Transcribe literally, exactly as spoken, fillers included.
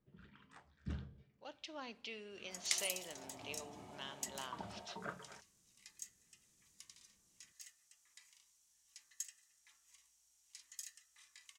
What do I do in Salem? The old man laughed.